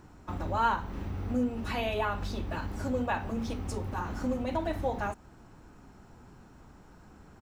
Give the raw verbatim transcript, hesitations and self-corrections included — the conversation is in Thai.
แต่ว่ามึงพยายามผิดอ่ะคือมึงแบบมึงผิดจุดอ่ะคือมึงไม่ต้องไปโฟกัส